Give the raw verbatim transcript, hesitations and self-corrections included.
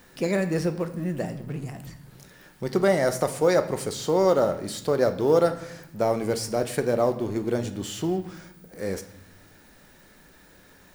Que agradeço a oportunidade. Obrigada. Muito bem, esta foi a professora, historiadora da Universidade Federal do Rio Grande do Sul, é,